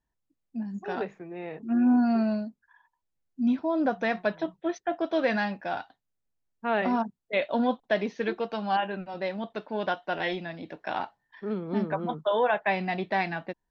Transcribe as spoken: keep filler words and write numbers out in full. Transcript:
なんか、そうですね。うん。日本だとやっぱちょっとしたことでなんか、はい。ああって思ったりすることもあるので、もっとこうだったらいいのにとか、うんうなんかもっんうん。とおおらかになりたいなって